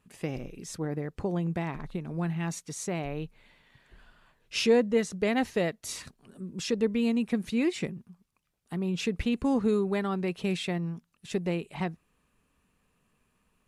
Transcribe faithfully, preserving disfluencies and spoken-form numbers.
phase where they're pulling back. You know, one has to say, should this benefit, should there be any confusion? I mean, should people who went on vacation, should they have